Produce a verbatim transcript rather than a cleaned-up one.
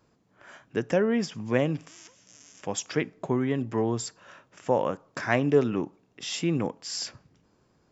the terrorist went for straight Korean bros for a kinder look she notes